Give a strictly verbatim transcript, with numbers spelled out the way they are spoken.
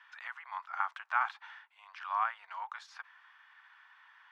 every month after that, in July, in August.